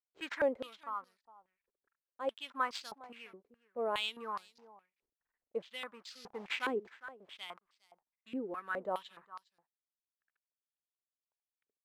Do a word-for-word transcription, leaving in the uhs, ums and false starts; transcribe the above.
She turned to her father. I give myself to you, for I am yours. If there be truth in sight, he said, you are my daughter.